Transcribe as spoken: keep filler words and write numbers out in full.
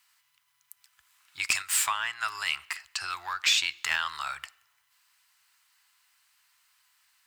You can find the link to the worksheet download